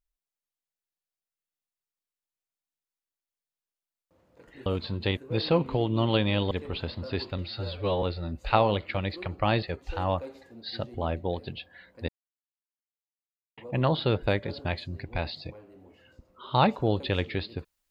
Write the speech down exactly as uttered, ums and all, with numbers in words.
Loads and data. The so-called nonlinear logic processing systems, as well as in power electronics, comprise of power supply voltage and also affect its maximum capacity. High quality electricity